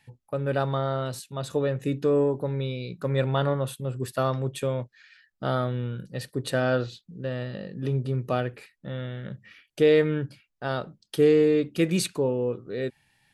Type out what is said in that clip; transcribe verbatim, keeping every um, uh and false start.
cuando era más, más jovencito con mi, con mi hermano nos, nos gustaba mucho am, escuchar de Linkin Park. Eh, ¿qué, mm, ah, qué, qué disco? eh,